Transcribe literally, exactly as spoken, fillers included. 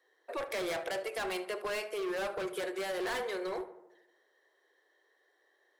porque allá prácticamente puede que llueva cualquier día del año, ¿no?